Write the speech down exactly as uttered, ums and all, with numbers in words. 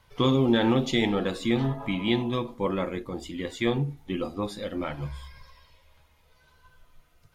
Toda una noche en oración pidiendo por la reconciliación de los dos hermanos.